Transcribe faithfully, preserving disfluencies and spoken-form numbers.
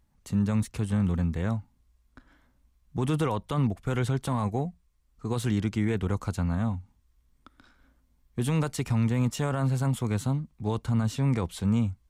진정시켜주는 노래인데요. 모두들 어떤 목표를 설정하고 그것을 이루기 위해 노력하잖아요. 요즘같이 경쟁이 치열한 세상 속에선 무엇 하나 쉬운 게 없으니